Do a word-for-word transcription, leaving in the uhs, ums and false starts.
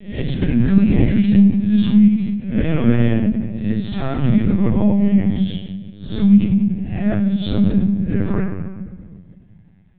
It's been a year since we met. It's time to go home so we can have something different.